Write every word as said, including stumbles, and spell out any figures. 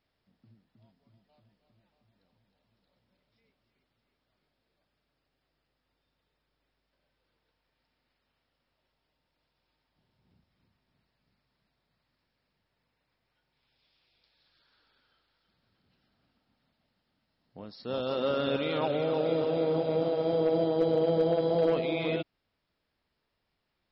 وسارعوا